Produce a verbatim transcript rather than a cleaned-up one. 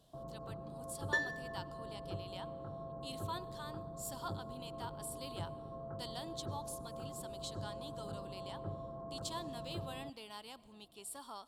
चित्रपट महोत्सवामध्ये दाखवल्या गेलेल्या इरफान खान सह अभिनेता असलेल्या द लंच बॉक्समधील समीक्षकांनी गौरवलेल्या तिच्या नवे वळण देणाऱ्या भूमिकेसह